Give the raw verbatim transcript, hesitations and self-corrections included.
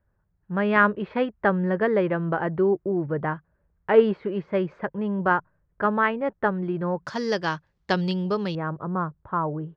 ꯃꯌꯥꯝ ꯏꯁꯩ ꯇꯝꯂꯒ ꯂꯩꯔꯝꯕ ꯑꯗꯨ ꯎꯕꯗ ꯑꯩꯁꯨ ꯏꯁꯩ ꯁꯛꯅꯤꯡꯕ, ꯀꯃꯥꯏꯅ ꯇꯝꯂꯤꯅꯣ ꯈꯜꯂꯒ ꯇꯝꯅꯤꯡꯕ ꯃꯌꯥꯝ ꯑꯃ ꯐꯥꯎꯢ꯫